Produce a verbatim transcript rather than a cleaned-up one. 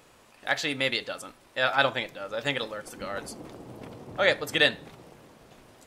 Actually, maybe it doesn't. Yeah, I don't think it does. I think it alerts the guards. Okay, let's get in.